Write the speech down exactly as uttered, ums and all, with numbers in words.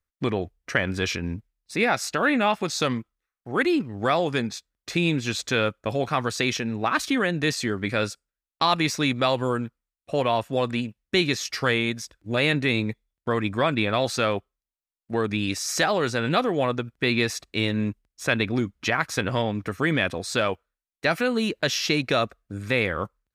little transition. So yeah, starting off with some pretty relevant teams just to the whole conversation last year and this year, because obviously Melbourne pulled off one of the biggest trades, landing Brodie Grundy, and also were the sellers and another one of the biggest in sending Luke Jackson home to Fremantle. So definitely a shakeup there.